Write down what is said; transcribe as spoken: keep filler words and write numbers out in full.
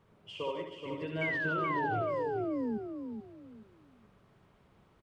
International movies.